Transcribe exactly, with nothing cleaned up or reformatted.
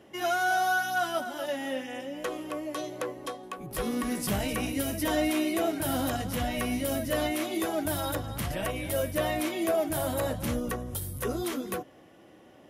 दूर जाइयो जाइयो ना जाइयो जाइयो ना जाइयो जाइयो ना दूर